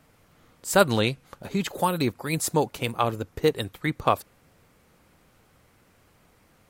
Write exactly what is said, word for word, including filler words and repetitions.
Suddenly, a huge quantity of green smoke came out of the pit in three puffs.